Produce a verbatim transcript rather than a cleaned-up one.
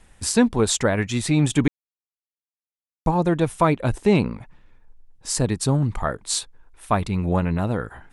The simplest strategy seems to be bother to fight a thing, set its own parts, fighting one another.